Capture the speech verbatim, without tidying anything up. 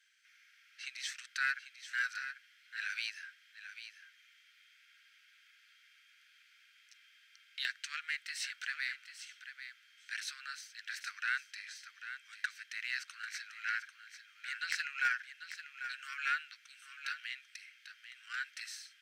sin disfrutar nada de la vida, de la vida. Y actualmente siempre vemos, siempre vemos personas en restaurantes, restaurantes o en cafeterías con el celular, con el celular, viendo el celular, viendo el celular, y no hablando conjuntamente, también no antes.